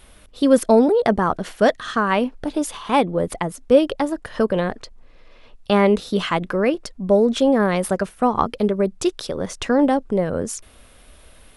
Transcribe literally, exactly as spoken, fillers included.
He was only about a foot high, but his head was as big as a coconut. And he had great bulging eyes like a frog and a ridiculous turned-up nose.